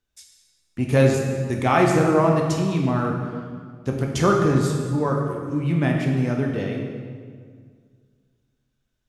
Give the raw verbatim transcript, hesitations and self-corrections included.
Because the guys that are on the team are the Peterkas, who are who you mentioned the other day.